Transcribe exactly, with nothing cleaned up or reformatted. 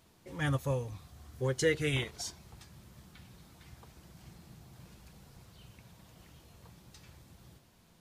manifold, Vortec heads.